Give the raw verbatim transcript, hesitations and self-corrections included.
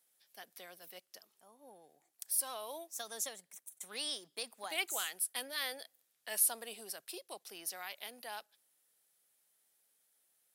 that they're the victim. Oh. So, so those are three big ones. Big ones. And then, as somebody who's a people pleaser, I end up